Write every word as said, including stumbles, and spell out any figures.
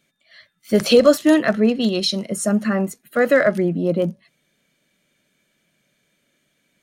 The tablespoon abbreviation is sometimes further abbreviated